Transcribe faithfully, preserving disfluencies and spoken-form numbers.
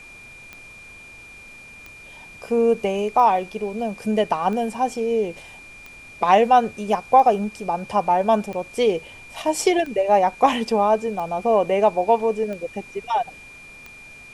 그 내가 알기로는 근데 나는 사실 말만 이 약과가 인기 많다 말만 들었지 사실은 내가 약과를 좋아하진 않아서 내가 먹어보지는 못했지만